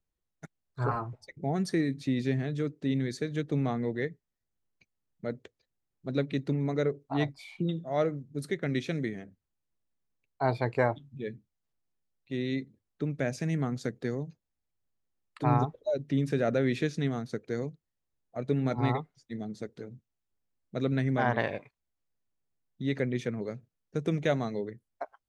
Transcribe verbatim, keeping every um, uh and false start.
तो हाँ। ऐसी कौन सी चीजें हैं जो तीन विशेष जो तुम मांगोगे, बट मतलब कि तुम मगर ये अच्छा। तीन और उसके कंडीशन भी हैं। अच्छा क्या? ये कि तुम पैसे नहीं मांग सकते हो, तुम हाँ। ज्यादा- तीन से ज्यादा विशेष नहीं मांग सकते हो, और तुम मरने का हाँ। विश नहीं मांग सकते हो, मतलब नहीं मरने। अरे। ये कंडीशन होगा, तो तुम क्या मांगोगे?